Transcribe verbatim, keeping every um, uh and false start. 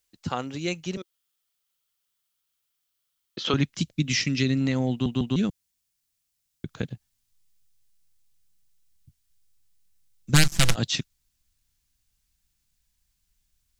Tanrı'ya girme, soliptik bir düşüncenin ne olduğu diyor yukarı. Ben sana açık